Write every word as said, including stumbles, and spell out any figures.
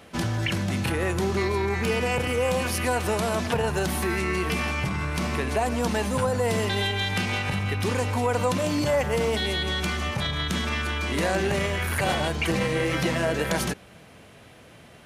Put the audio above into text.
Y que gurú viene arriesgado a predecir que el daño me duele, que tu recuerdo me hiere. Y aléjate, ya dejaste